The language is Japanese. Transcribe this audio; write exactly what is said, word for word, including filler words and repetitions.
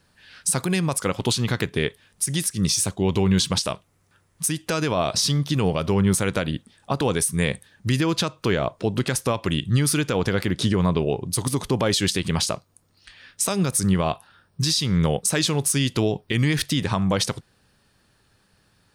昨年末から今年にかけて次々に施策を導入しました。ツイッターでは新機能が導入されたり、あとはですね、ビデオチャットやポッドキャストアプリ、ニュースレターを手掛ける企業などを続々と買収していきました。さんがつには自身の最初のツイートを エヌエフティー で販売したこと